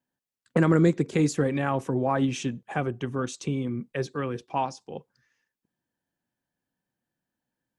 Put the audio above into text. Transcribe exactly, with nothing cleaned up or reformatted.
And I'm going to make the case right now for why you should have a diverse team as early as possible.